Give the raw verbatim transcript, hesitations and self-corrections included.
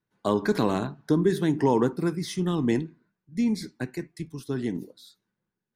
El català també es va incloure tradicionalment dins aquest tipus de llengües.